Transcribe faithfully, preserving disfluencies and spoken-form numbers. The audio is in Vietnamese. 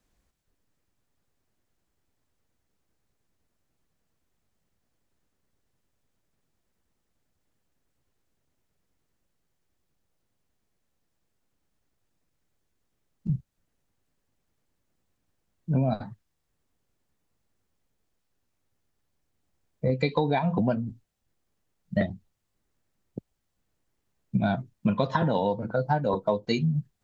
Đúng rồi, cái cái cố gắng của mình nè, mà mình có thái độ mình có thái độ cầu tiến.